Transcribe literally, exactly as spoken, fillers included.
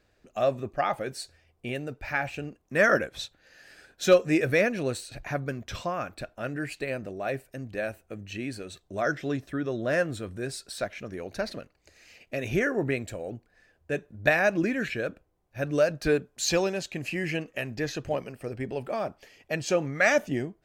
of the prophets in the passion narratives. So the evangelists have been taught to understand the life and death of Jesus largely through the lens of this section of the Old Testament. And here we're being told that bad leadership had led to silliness, confusion, and disappointment for the people of God. And so Matthew